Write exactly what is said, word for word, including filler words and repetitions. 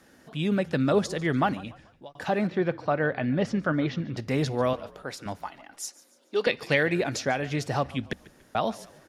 you make the most of your money while cutting through the clutter and misinformation in today's world of personal finance. You'll get clarity on strategies to help you build wealth